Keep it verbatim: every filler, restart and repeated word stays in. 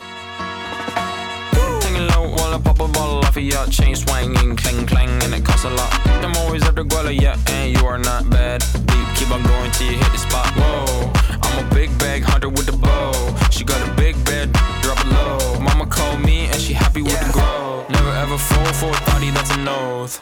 Hanging low while I pop a bottle off of ya. Chain swinging, clang clang, and it costs a lot. I'm always at the guala, yeah, and you are not bad. Deep, keep on going till you hit the spot. Whoa, I'm a big bag hunter with the bow. She got a big bed, drop it low. Mama called me and she happy with yeah. the grow. Never ever fall for a thotty, that's an oath.